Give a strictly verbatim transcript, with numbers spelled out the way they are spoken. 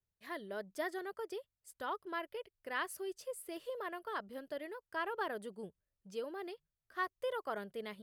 ଏହା ଲଜ୍ଜାଜନକ ଯେ ଷ୍ଟକ୍ ମାର୍କେଟ୍ କ୍ରାଶ୍ ହୋଇଛି ସେହିମାନଙ୍କ ଆଭ୍ୟନ୍ତରୀଣ କାରବାର ଯୋଗୁଁ, ଯେଉଁମାନେ ଖାତିର କରନ୍ତି ନାହିଁ।